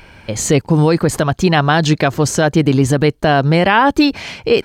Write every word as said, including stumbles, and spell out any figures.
Se con voi questa mattina magica fosse stata ed Elisabetta Merati, e